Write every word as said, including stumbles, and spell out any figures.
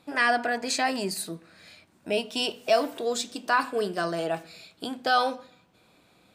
nada para deixar isso. Meio que é o Toshi que tá ruim, galera. Então,